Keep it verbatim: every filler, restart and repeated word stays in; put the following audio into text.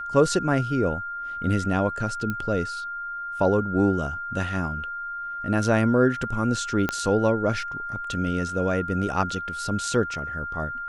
Close at my heel, in his now accustomed place, followed Woola, the hound, and as I emerged upon the street, Sola rushed up to me as though I had been the object of some search on her part.